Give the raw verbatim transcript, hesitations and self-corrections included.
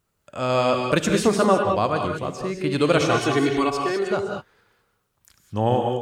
Uh, prečo by som sa mal obávať inflácie, keď je dobrá šanca, že mi porastie aj mzda? No...